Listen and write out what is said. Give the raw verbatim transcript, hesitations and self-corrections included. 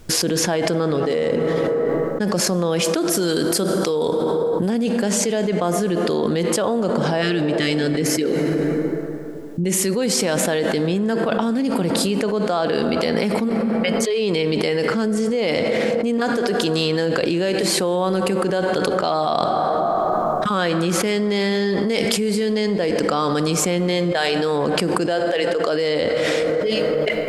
するサイトなので、なんかその一つちょっと何かしらでバズるとめっちゃ音楽流行るみたいなんですよ。ですごいシェアされて、みんなこれあ何これ聞いたことあるみたいな、えこのめっちゃいいねみたいな感じでになった時に、なんか意外と昭和の曲だったとか、はい、にせんねんねきゅうじゅうねんだいとか、まあ、にせんねんだいの曲だったりとかで、で